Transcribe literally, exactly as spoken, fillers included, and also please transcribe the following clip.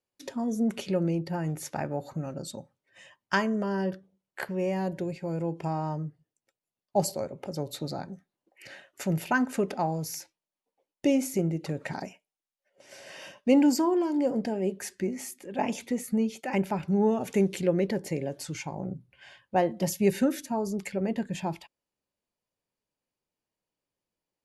tausend Kilometer in zwei Wochen oder so. Einmal quer durch Europa, Osteuropa sozusagen. Von Frankfurt aus bis in die Türkei. Wenn du so lange unterwegs bist, reicht es nicht, einfach nur auf den Kilometerzähler zu schauen, weil dass wir fünftausend Kilometer geschafft